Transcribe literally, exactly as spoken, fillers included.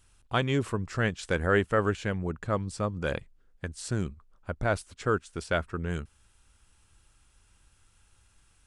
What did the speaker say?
I knew from Trench that Harry Feversham would come some day, and soon. I passed the church this afternoon.